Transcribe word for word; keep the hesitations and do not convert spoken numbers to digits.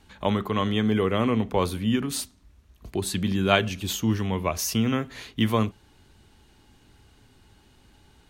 a uma economia melhorando no pós-vírus, possibilidade de que surja uma vacina e vantagens